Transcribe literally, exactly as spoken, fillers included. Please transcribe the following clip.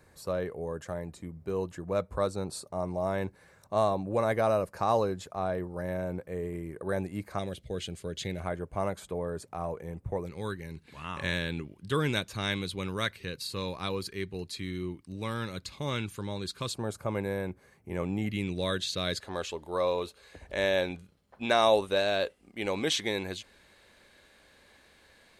site or trying to build your web presence online. Um, when I got out of college, I ran a ran the e-commerce portion for a chain of hydroponic stores out in Portland, Oregon. Wow. And during that time is when rec hit, so I was able to learn a ton from all these customers coming in, you know, needing large-size commercial grows. And now that, you know, Michigan has